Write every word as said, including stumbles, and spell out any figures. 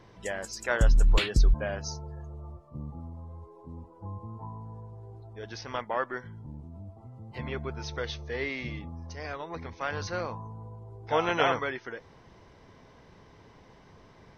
Yes, caras depois ia ser o best. Yo, just hit my barber. Hit me up with this fresh fade. Damn, I'm looking fine as hell. God, oh no no, I'm no. ready for that.